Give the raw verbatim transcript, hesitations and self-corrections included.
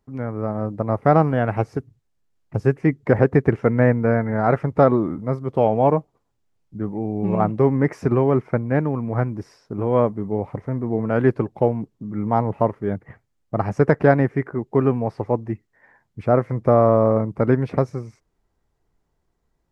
ده انا ده أنا فعلا يعني حسيت حسيت فيك حتة الفنان ده. يعني عارف انت الناس بتوع عمارة بيبقوا مم. عندهم ميكس اللي هو الفنان والمهندس، اللي هو بيبقوا حرفيا بيبقوا من علية القوم بالمعنى الحرفي يعني. فانا حسيتك يعني فيك كل المواصفات دي. مش عارف انت انت ليه مش حاسس.